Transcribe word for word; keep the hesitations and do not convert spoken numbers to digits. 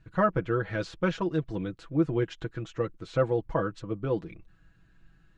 The carpenter has special implements with which to construct the several parts of a building.